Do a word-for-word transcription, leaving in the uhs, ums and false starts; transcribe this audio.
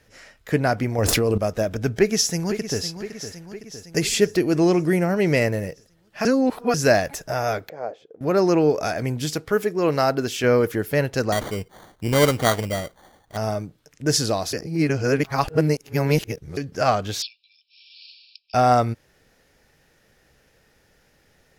Could not be more thrilled about that. But the biggest thing, look biggest at this. Thing, look at this. Look at this. They shipped it with a little green army man in it. How was that? Uh, gosh, what a little, I mean, just a perfect little nod to the show. If you're a fan of Ted Lasso, you know what I'm talking about. Um, this is awesome. Oh, just, um,